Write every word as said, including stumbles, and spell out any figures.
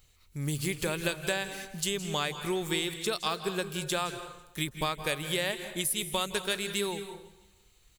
मिगी डर लगदा ऐ जे माइक्रोवेव च अग्ग लग्गी जाह्‌ग। कृपा करियै इस्सी बंद करी देओ।